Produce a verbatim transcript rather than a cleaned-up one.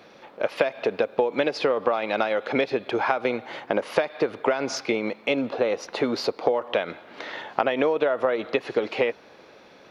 affected that both Minister O'Brien and I are committed to having an effective grant scheme in place to support them. And I know there are very difficult cases